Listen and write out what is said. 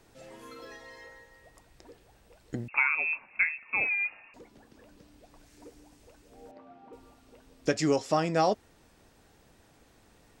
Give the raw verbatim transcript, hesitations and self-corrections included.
That you will find out